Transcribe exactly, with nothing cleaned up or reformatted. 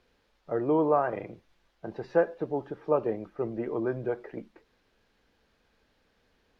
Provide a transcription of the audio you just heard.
are low-lying and susceptible to flooding from the Olinda Creek.